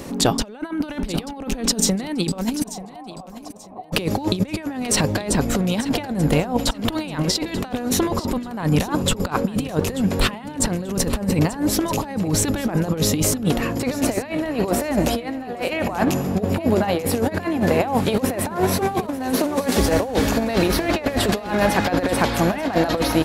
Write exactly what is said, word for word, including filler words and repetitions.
전라남도를 배경으로 펼쳐지는 이번 행사는 개국 이백여 명의 작가의 작품이 함께하는데요. 전통의 양식을 따른 수목화뿐만 아니라 조각, 미디어 등 다양한 장르로 재탄생한 수목화의 모습을 만나볼 수 있습니다. 지금 제가 있는 이곳은 비엔날레 일관 목포문화예술회관인데요. 이곳에선 수목 없는 수목을 주제로 국내 미술계를 주도하는 작가들의 작품을 만나볼 수 있습니다.